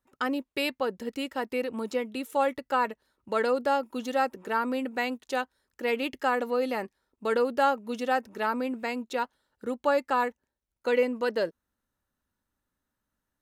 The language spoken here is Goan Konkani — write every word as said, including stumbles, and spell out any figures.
आनी पे पद्दती खातीर म्हजें डिफॉल्ट कार्ड बडौदा गुजरात ग्रामीण बँक च्या क्रेडिट कार्ड वयल्यान बडौदा गुजरात ग्रामीण बँक च्या रुपै कार्ड कडेन बदल.